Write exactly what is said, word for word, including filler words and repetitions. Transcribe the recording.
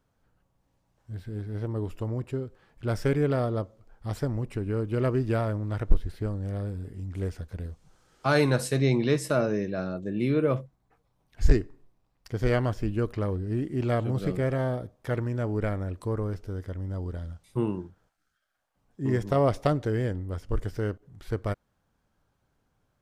Ese, ese me gustó mucho. La serie la, la hace mucho. Yo, yo la vi ya en una reposición, era de- inglesa, creo. Hay una serie inglesa de la, del libro. Sí, que se llama así, Yo Claudio. Y, y la Yo música creo. era Carmina Burana, el coro este de Carmina Burana. Mm, Y está ujú. bastante bien, bas- porque se, se